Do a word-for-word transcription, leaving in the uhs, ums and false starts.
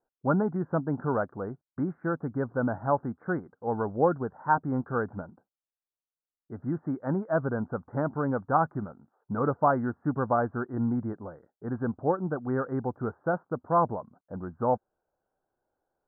When they do something correctly, be sure to give them a healthy treat or reward with happy encouragement. If you see any evidence of tampering of documents, notify your supervisor immediately. It is important that we are able to assess the problem and resolve